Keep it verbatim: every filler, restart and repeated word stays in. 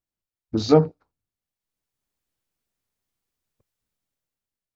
بالظبط.